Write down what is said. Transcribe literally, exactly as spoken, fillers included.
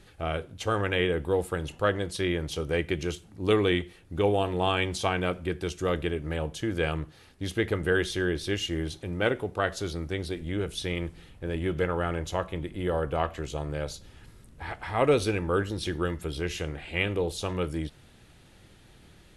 uh, terminate a girlfriend's pregnancy, and so they could just literally go online, sign up, get this drug, get it mailed to them. These become very serious issues in medical practices and things that you have seen and that you've been around and talking to E R doctors on this. H- how does an emergency room physician handle some of these